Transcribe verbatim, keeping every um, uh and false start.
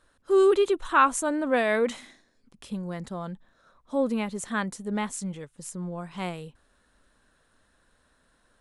"Who did you pass on the road?" the king went on, holding out his hand to the messenger for some more hay.